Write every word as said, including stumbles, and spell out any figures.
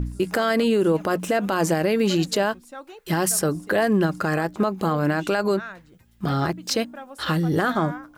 America आनी युरोपांतल्या बाजाराविशींच्या ह्या सगळ्या नकारात्मक भावनांक लागून मातशें हाल्लां हांव.